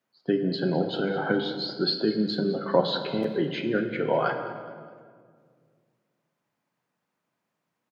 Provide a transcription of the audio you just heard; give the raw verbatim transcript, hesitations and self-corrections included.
Stevenson also hosts the Stevenson Lacrosse Camp each year in July.